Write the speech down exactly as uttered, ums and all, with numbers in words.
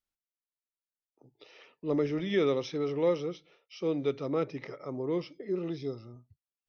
La majoria de les seves gloses són de temàtica amorosa i religiosa.